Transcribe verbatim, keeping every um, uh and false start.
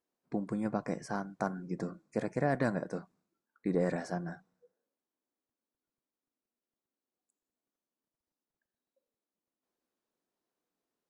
bumbunya pakai santan gitu. Kira-kira ada nggak tuh di daerah sana?